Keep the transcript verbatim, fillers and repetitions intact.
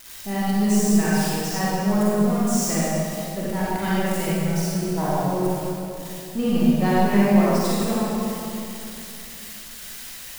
And Missus Masters had more than once said that that kind of thing must be thought over, meaning that there was to drop.